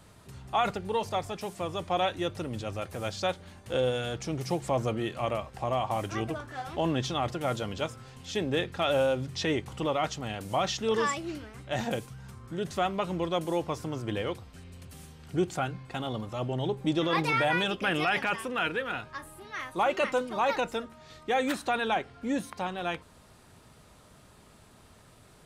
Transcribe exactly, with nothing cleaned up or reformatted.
Artık Brawl Stars'a çok fazla para yatırmayacağız arkadaşlar. Ee, çünkü çok fazla bir ara para harcıyorduk. Onun için artık harcamayacağız. Şimdi e, şeyi kutuları açmaya başlıyoruz. Evet. Lütfen bakın burada Brawl Pass'ımız bile yok. Lütfen kanalımıza abone olup videolarımızı hadi beğenmeyi unutmayın. Like atsınlar değil mi? Atsınlar, atsınlar. Like atın, çok like atın. Ya yüz tane like, yüz tane like.